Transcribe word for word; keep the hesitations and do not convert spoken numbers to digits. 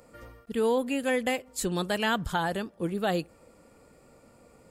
രോഗികളുടെ ചുമതലാഭാരം ഒഴിവായി